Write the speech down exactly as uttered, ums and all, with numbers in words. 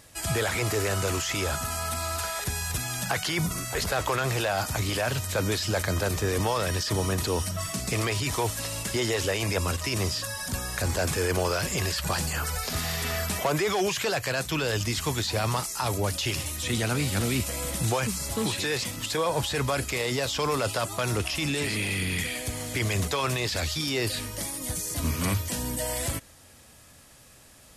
de la gente de Andalucía. Aquí está con Ángela Aguilar, tal vez la cantante de moda en este momento en México, y ella es la India Martínez, cantante de moda en España. Juan Diego, busque la carátula del disco que se llama Aguachile. Sí, ya la vi, ya lo vi. Bueno, usted, usted va a observar que a ella solo la tapan los chiles, sí. pimentones, ajíes. Uh-huh.